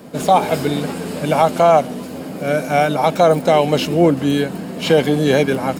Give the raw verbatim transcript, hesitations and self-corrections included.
صاحب العقار العقار نتاعو مشغول بشاغلي هذه العقار.